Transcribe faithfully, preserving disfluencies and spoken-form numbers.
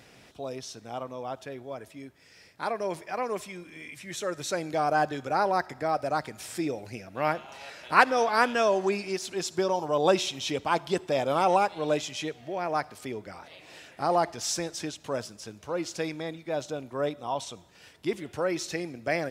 place. And I don't know, I tell you what, if you, I don't know if, I don't know if you, if you serve the same God I do, but I like a God that I can feel him, right? I know, I know we, it's, it's built on a relationship. I get that. And I like relationship. Boy, I like to feel God. I like to sense his presence. And praise team, man, you guys done great and awesome. Give your praise team and band